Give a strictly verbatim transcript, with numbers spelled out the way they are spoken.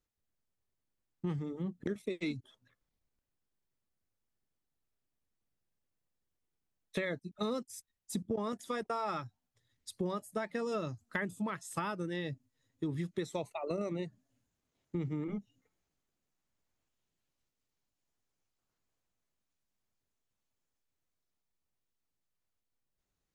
Uhum, perfeito. Certo. Antes, se pôr antes vai dar. Se pôr antes dá aquela carne fumaçada, né? Eu vi o pessoal falando, né? Uhum.